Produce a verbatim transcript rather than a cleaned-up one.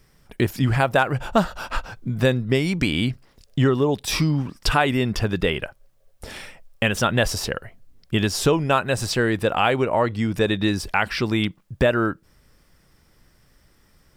If you have that, then maybe you're a little too tied into the data, and it's not necessary. It is so not necessary that I would argue that it is actually better